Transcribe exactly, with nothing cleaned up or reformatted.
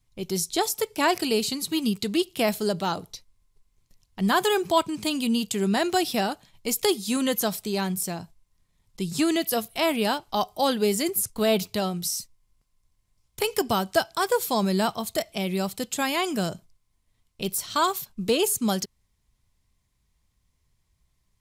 It is just the calculations we need to be careful about. Another important thing you need to remember here is the units of the answer. The units of area are always in squared terms. Think about the other formula of the area of the triangle. It's half base multiplied